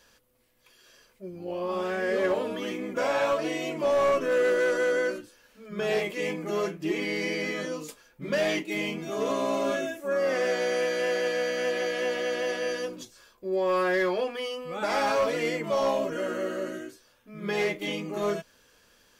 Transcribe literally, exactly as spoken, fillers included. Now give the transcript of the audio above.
Wyoming Valley Motors, making good deals, making good friends. Wyoming Valley Motors, making good